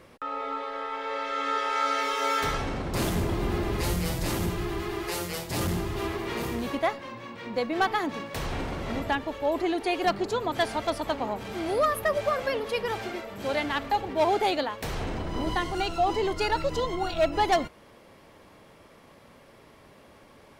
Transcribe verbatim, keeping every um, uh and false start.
निकिता देवी माँ कहाँ मुझे कौटी लुचे रखीचु मत सत सत कह लुचे रखी तोरे नाटक बहुत हो गला मुझे कौटी लुचे रखीचु मुझे जाऊ